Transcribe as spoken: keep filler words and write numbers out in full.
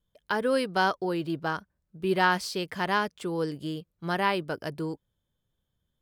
ꯑꯔꯣꯏꯕ ꯑꯣꯏꯔꯤꯕ ꯕꯤꯔꯥꯁꯦꯈꯔꯥ ꯆꯣꯜꯒꯤ ꯃꯔꯥꯏꯕꯛ ꯑꯗꯨ